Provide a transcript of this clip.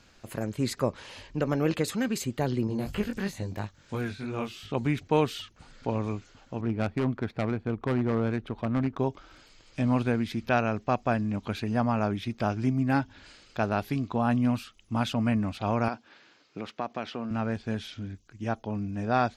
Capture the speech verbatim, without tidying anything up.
Francisco. Don Manuel, ¿qué es una visita ad limina? ¿Qué representa? Pues los obispos, por obligación que establece el Código de Derecho Canónico, hemos de visitar al Papa en lo que se llama la visita ad limina cada cinco años más o menos. Ahora los papas son a veces ya con edad